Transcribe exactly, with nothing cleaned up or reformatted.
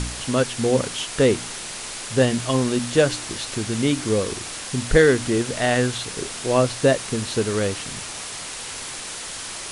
There's much more at stake than only justice to the Negroes, imperative as was that consideration.